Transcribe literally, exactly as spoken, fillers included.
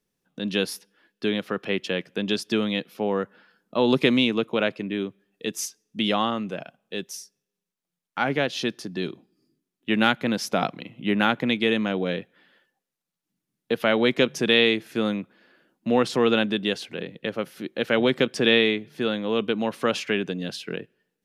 than just doing it for a paycheck, than just doing it for, oh, look at me, look what I can do. It's beyond that. It's, I got shit to do. You're not going to stop me. You're not going to get in my way. If I wake up today feeling more sore than I did yesterday, if I, f- if I wake up today feeling a little bit more frustrated than yesterday,